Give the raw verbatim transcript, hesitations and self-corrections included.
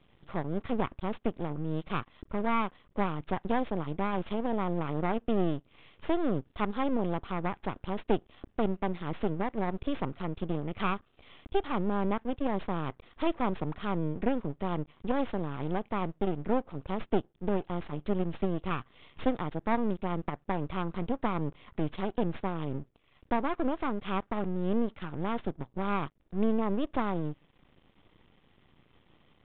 ของขยะพลาสติกเหล่านี้ค่ะเพราะว่ากว่าจะย่อยสลายได้ใช้เวลาหลายร้อยปีซึ่งทำให้มลภาวะจากพลาสติกเป็นปัญหาสิ่งแวดล้อมที่สำคัญทีเดียวนะคะที่ผ่านมานักวิทยาศาสตร์ให้ความสำคัญเรื่องของการย่อยสลายและการเปลี่ยนรูปของพลาสติกโดยอาศัยจุลินทรีย์ค่ะซึ่งอาจจะต้องมีการตัดแต่งทางพันธุกรรมหรือใช้เอนไซม์แต่ว่าคุณผู้ฟังคะตอนนี้มีข่าวล่าสุดบอกว่ามีงานวิจัย